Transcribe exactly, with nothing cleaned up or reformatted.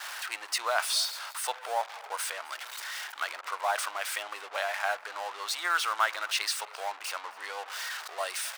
between the two F's, football or family. Am I going to provide for my family the way I have been all those years, or am I going to chase football and become a real life